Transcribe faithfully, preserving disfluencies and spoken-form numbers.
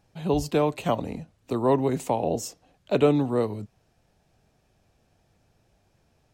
Hillsdale County, the roadway falls Edon Road.